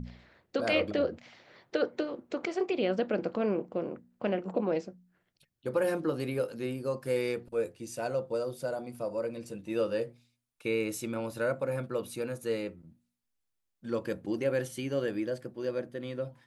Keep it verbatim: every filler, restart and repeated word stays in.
¿Tú Claro, qué, tú, claro. tú, tú, tú qué sentirías de pronto con, con, con algo como eso? Yo, por ejemplo, digo, digo que pues quizá lo pueda usar a mi favor en el sentido de que si me mostrara, por ejemplo, opciones de lo que pude haber sido, de vidas que pude haber tenido,